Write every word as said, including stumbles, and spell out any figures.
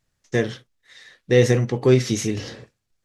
Ser, debe ser un poco difícil.